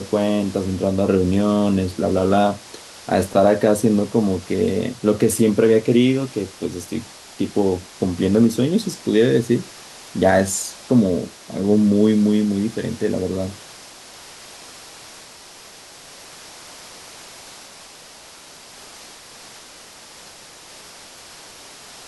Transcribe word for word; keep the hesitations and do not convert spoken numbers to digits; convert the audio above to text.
cuentas, entrando a reuniones, bla, bla, bla, a estar acá haciendo como que lo que siempre había querido, que pues estoy tipo cumpliendo mis sueños, si se pudiera decir, ya es como algo muy, muy, muy diferente, la verdad.